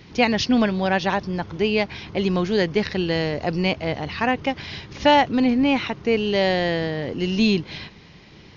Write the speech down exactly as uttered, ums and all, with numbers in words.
تاعنا شنو من المراجعات النقدية اللي موجودة داخل أبناء الحركة. فمن هنا حتى لليل